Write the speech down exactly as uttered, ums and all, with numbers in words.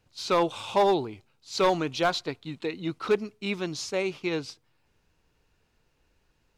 so holy, so majestic, you, that you couldn't even say his